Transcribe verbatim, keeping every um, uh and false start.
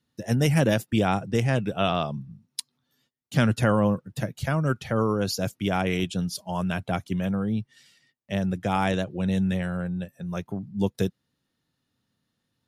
and they had F B I, they had um, counter-terror, t- counter-terrorist F B I agents on that documentary. And the guy that went in there and, and like looked at